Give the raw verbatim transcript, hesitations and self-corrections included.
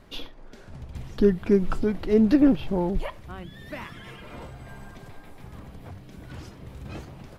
Klik, klik, klik, integration. I'm back.